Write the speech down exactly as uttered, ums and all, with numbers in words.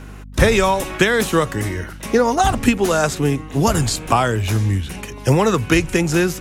Hey y'all, Darius Rucker here. You know, a lot of people ask me, what inspires your music? And one of the big things is,